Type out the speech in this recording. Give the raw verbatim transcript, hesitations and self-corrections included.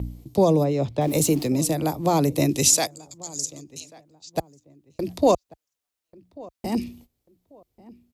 puoluejohtajan esiintymisellä vaalitentissä puolueen.